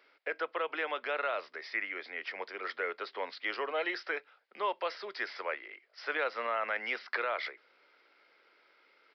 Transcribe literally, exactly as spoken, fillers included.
Эта проблема гораздо серьезнее, чем утверждают эстонские журналисты, но по сути своей связана она не с кражей.